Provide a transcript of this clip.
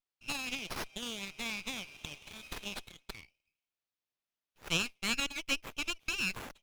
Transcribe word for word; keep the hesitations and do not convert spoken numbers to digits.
Same thing on your Thanksgiving feast.